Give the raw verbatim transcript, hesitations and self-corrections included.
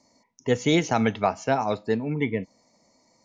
Der See sammelt Wasser aus den umliegenden